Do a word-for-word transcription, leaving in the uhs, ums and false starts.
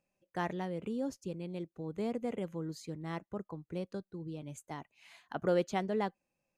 Carla Berríos tienen el poder de revolucionar por completo tu bienestar, aprovechando la